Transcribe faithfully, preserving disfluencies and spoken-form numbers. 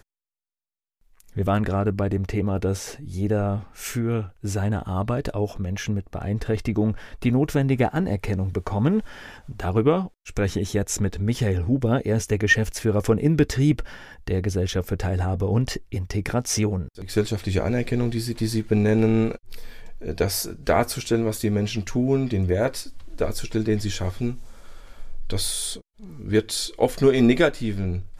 Wir waren gerade bei dem Thema, dass jeder für seine Arbeit, auch Menschen mit Beeinträchtigung, die notwendige Anerkennung bekommen. Darüber spreche ich jetzt mit Michael Huber. Er ist der Geschäftsführer von InBetrieb, der Gesellschaft für Teilhabe und Integration. Die gesellschaftliche Anerkennung, die Sie, die Sie benennen, das darzustellen, was die Menschen tun, den Wert darzustellen, den sie schaffen, das wird oft nur in negativen